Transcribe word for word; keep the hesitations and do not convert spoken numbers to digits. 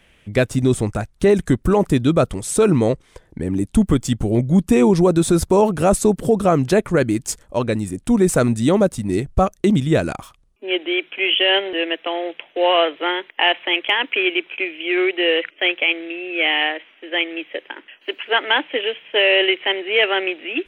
Gatineau sont à quelques plantées de bâtons seulement. Même les tout petits pourront goûter aux joies de ce sport grâce au programme Jack Rabbit, organisé tous les samedis en matinée par Émilie Allard. Il y a des plus jeunes de, mettons, trois ans à cinq ans, puis les plus vieux de cinq ans et demi à six ans et demi, sept ans. Présentement, c'est juste euh, les samedis avant midi.